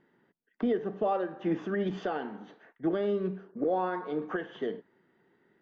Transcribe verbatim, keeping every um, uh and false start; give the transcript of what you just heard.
He is the father to three sons, Dwayne, Juan, and Christian.